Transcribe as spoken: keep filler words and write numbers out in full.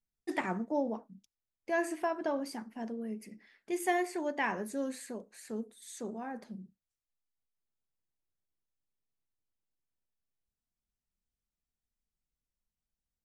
是打不过网，第二是发不到我想发的位置，第三是我打了之后手手手腕疼。